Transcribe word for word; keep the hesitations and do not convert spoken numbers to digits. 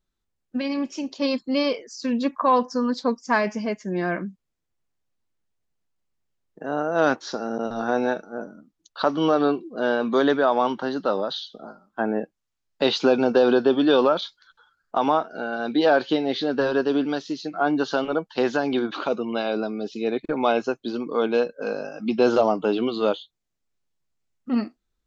Benim için keyifli sürücü koltuğunu çok tercih etmiyorum. Ya, evet, e, hani e, kadınların e, böyle bir avantajı da var. E, Hani eşlerine devredebiliyorlar. Ama e, bir erkeğin eşine devredebilmesi için anca sanırım teyzen gibi bir kadınla evlenmesi gerekiyor. Maalesef bizim öyle e, bir dezavantajımız var. Hı.